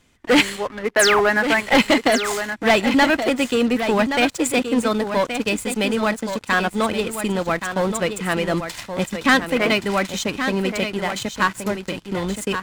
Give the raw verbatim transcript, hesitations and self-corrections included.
What movie to roll in, I think. Right, you've never played the game before. Right, thirty seconds on the clock to guess as many words as you can. I've not yet seen the words. Colin's about to hand me them. And if you can't figure out the word, you shout thingamajiggy. That's your password, but you can only say it